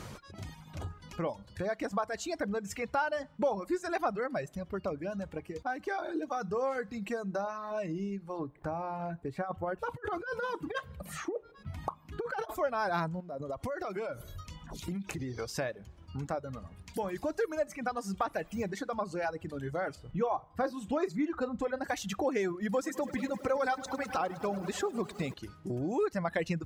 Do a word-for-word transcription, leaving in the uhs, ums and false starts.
Pronto, pegar aqui as batatinhas, terminando de esquentar, né? Bom, eu fiz elevador, mas tem a portal gun, né? Pra quê? Aqui, ó, o elevador, tem que andar e voltar, fechar a porta. Tá, portal gun, não, tu vê? Do cara da fornalha. Ah, não dá, não dá. Portal gun. Incrível, sério. Não tá dando, não. Bom, enquanto terminar de esquentar nossas batatinhas, deixa eu dar uma zoiada aqui no universo. E ó, faz uns dois vídeos que eu não tô olhando a caixa de correio. E vocês estão pedindo pra eu olhar nos comentários. Então, deixa eu ver o que tem aqui. Uh, tem uma cartinha do